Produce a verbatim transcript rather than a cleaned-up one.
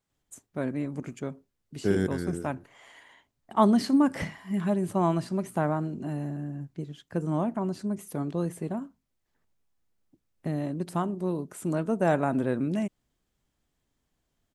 Böyle bir vurucu bir şey olsun Ee, isterdim. Anlaşılmak, her insan anlaşılmak ister. Ben eee, bir kadın olarak anlaşılmak istiyorum. Dolayısıyla eee, lütfen bu kısımları da değerlendirelim. Ne?